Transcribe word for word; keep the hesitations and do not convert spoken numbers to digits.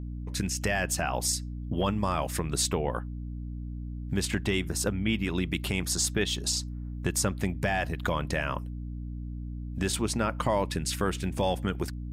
Hamilton's dad's house, one mile from the store. Mister Davis immediately became suspicious that something bad had gone down. This was not Carlton's first involvement with